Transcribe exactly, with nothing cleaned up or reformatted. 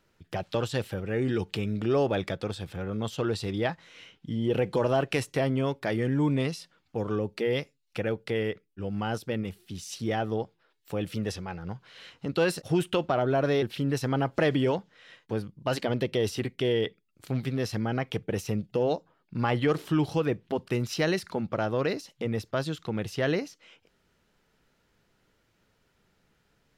catorce de febrero y lo que engloba el catorce de febrero, no solo ese día. Y recordar que este año cayó en lunes, por lo que creo que lo más beneficiado fue el fin de semana, ¿no? Entonces, justo para hablar del fin de semana previo, pues básicamente hay que decir que fue un fin de semana que presentó mayor flujo de potenciales compradores en espacios comerciales